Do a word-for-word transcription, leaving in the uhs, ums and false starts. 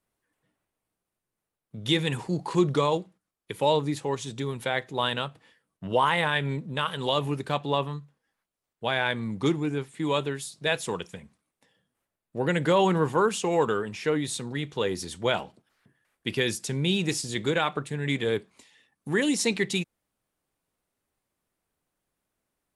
given who could go, if all of these horses do in fact line up, why I'm not in love with a couple of them, why I'm good with a few others, that sort of thing. We're going to go in reverse order and show you some replays as well, because to me, this is a good opportunity to really sink your teeth